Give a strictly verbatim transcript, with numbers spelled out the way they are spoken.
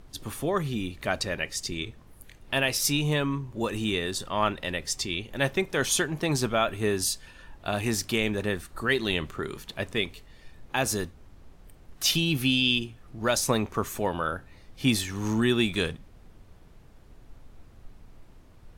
It's before he got to N X T, and I see him what he is on N X T, and I think there are certain things about his uh, his game that have greatly improved. I think as a T V wrestling performer, he's really good.